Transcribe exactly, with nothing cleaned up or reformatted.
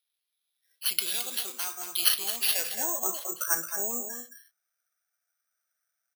Sie gehören zum Arrondissement Cherbourg und zum Kanton